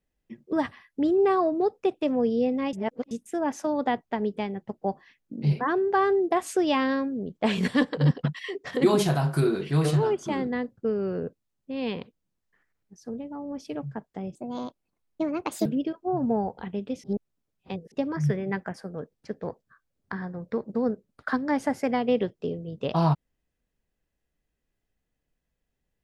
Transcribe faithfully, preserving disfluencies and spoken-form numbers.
うわ、みんな思ってても言えない、実はそうだったみたいなとこ、え、バンバン出すやん、みたいな。容赦なく、容赦な容赦く。なく、ねえ、それが面白かったですね。ね。でもなんかシし、ビルウォーもあれですね。え似てますね。なんかその、ちょっと、あの、ど、どう、考えさせられるっていう意味で。あ、